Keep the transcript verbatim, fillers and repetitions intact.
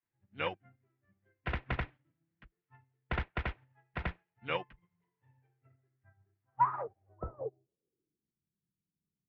Nope. Nope.